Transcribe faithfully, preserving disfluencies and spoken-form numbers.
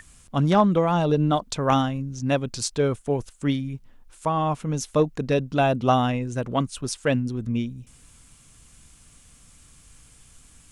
On yonder island not to rise, never to stir forth free, far from his folk a dead lad lies, that once was friends with me.